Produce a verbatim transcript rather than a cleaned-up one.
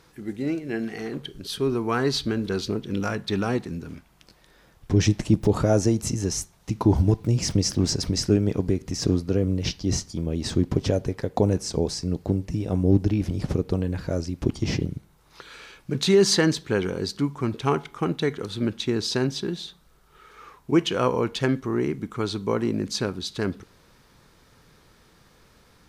A beginning and an end, and so the wise man does not delight in them. Požitky pocházející ze styku hmotných smyslů se smyslovými objekty jsou zdrojem neštěstí, mají svůj počátek a konec, o synu Kunti, a moudrý v nich proto nenachází potěšení. Material sense pleasure is due contact of the material senses, which are all temporary because the body in itself is temporary.